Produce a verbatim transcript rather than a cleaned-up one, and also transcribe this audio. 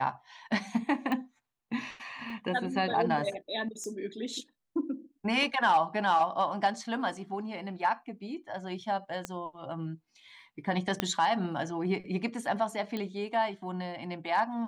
ja. Das Dann ist halt anders. Eher nicht so möglich. Nee, genau, genau. Und ganz schlimm. Also ich wohne hier in einem Jagdgebiet. Also ich habe also, ähm, wie kann ich das beschreiben? Also hier, hier gibt es einfach sehr viele Jäger. Ich wohne in den Bergen